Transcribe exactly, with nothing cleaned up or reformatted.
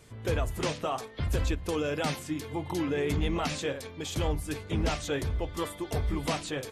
Teraz wrota, chcecie tolerancji, w ogóle jej nie macie. Myślących inaczej, po prostu opluwacie.